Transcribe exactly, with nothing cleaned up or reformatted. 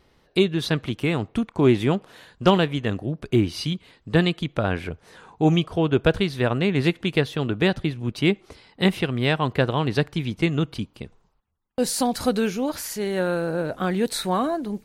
et de s'impliquer en toute cohésion dans la vie d'un groupe et ici d'un équipage. Au micro de Patrice Vernet, les explications de Béatrice Boutier, infirmière encadrant les activités nautiques. Le centre de jour, c'est euh, un lieu de soins donc,